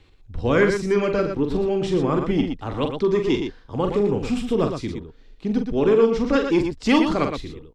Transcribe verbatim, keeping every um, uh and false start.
ভয়ের সিনেমাটার প্রথম অংশে মারপিট আর রক্ত দেখে আমার কেমন অসুস্থ লাগছিল, কিন্তু পরের অংশটা এর চেয়েও খারাপ ছিল।